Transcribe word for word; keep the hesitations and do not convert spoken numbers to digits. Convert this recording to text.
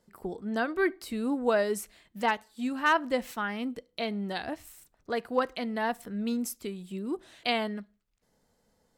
Cool. Number two was that you have defined enough, like what enough means to you. And